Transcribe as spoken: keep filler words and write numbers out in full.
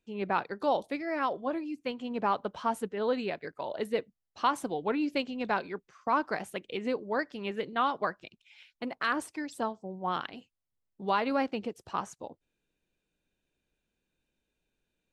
about your goal. Figure out, what are you thinking about the possibility of your goal? Is it possible? What are you thinking about your progress? Like, is it working? Is it not working? And ask yourself why. Why do I think it's possible?